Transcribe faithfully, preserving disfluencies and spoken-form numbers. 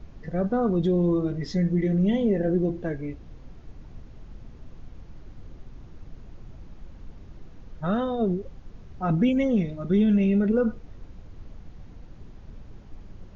देख रहा था वो जो रिसेंट वीडियो नहीं आई रवि गुप्ता की। हाँ, अभी नहीं है, अभी नहीं मतलब।